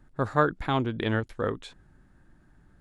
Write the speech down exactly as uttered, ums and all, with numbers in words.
Her heart pounded in her throat.